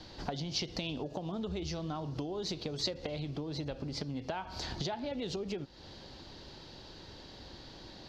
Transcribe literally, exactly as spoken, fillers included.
A gente tem o Comando Regional doze, que é o C P R doze da Polícia Militar, já realizou de